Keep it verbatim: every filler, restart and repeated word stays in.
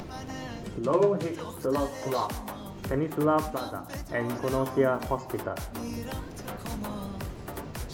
Low H-Slot Club, Peninsula Plaza, and Konoha Hospital.